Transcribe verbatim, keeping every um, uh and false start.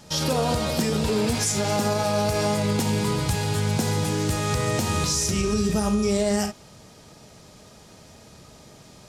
Чтоб вернуться, силы во мне.